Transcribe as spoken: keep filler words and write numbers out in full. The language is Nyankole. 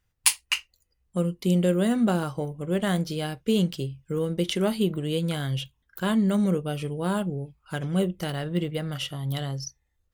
Orutindo rw'embaho rw'erangi ya pinki rwombekirwe ahaiguru y'enyanja kandi n'omu rubaju rwarwo harimu ebitara bibiri by'amashanyarazi.